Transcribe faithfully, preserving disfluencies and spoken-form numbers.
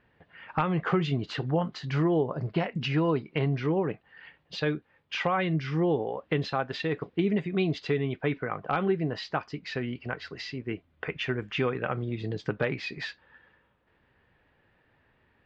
I'm encouraging you to want to draw and get joy in drawing. So try and draw inside the circle, even if it means turning your paper around. I'm leaving the static so you can actually see the picture of joy that I'm using as the basis.